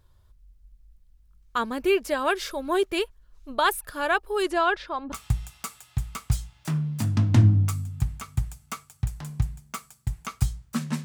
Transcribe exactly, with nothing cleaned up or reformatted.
আমাদের যাওয়ার সময়তে বাস খারাপ হয়ে যাওয়ার সম্ভাবনা